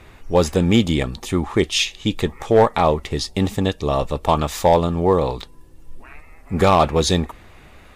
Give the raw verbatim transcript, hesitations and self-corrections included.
was the medium through which he could pour out his infinite love upon a fallen world. God was in